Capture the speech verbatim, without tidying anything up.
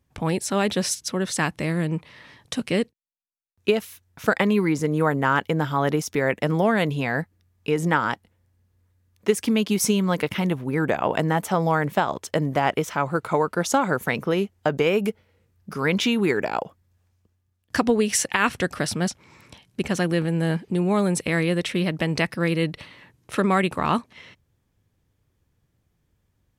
point, so I just sort of sat there and took it. If, for any reason, you are not in the holiday spirit, and Lauren here is not, this can make you seem like a kind of weirdo, and that's how Lauren felt, and that is how her coworker saw her, frankly, a big, Grinchy weirdo. A couple weeks after Christmas, because I live in the New Orleans area, the tree had been decorated for Mardi Gras.